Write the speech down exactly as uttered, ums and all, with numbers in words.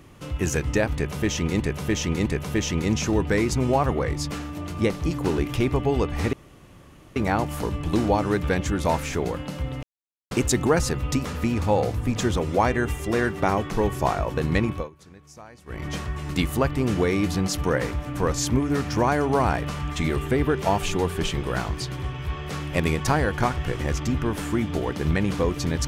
is adept at fishing into fishing into fishing inshore bays and waterways, yet equally capable of heading out for blue water adventures offshore. Its aggressive deep V hull features a wider flared bow profile than many boats in its size range, deflecting waves and spray for a smoother, drier ride to your favorite offshore fishing grounds. And the entire cockpit has deeper freeboard than many boats in its